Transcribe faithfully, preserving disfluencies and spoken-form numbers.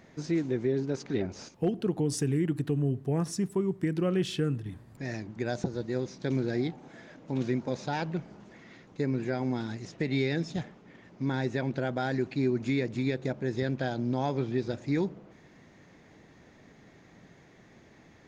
e deveres das crianças. Outro conselheiro que tomou posse foi o Pedro Alexandre. É, graças a Deus estamos aí, fomos empossados, temos já uma experiência, mas é um trabalho que o dia a dia te apresenta novos desafios.